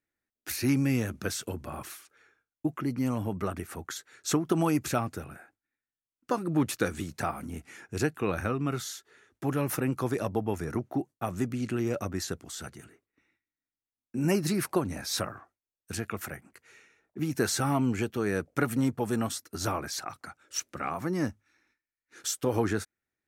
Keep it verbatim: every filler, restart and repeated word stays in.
Přijmi je bez obav, uklidnil ho Bloody Fox. Jsou to moji přátelé. Pak buďte vítáni, řekl Helmers, podal Frankovi a Bobovi ruku a vybídl je, aby se posadili. Nejdřív koně, sir, řekl Frank. Víte sám, že to je první povinnost zálesáka. Správně. Z toho, že